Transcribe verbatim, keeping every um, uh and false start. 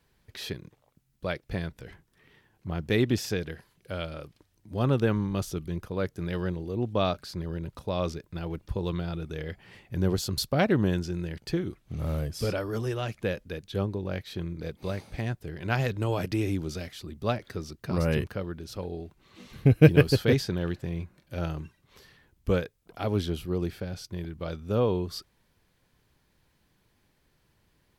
action, Black Panther. My babysitter, uh, one of them must have been collecting. They were in a little box and they were in a closet, and I would pull them out of there. And there were some Spider-Mans in there too. Nice. But I really liked that that jungle action, that Black Panther. And I had no idea he was actually black because the costume right. covered his whole, you know, his face and everything. Um, but I was just really fascinated by those.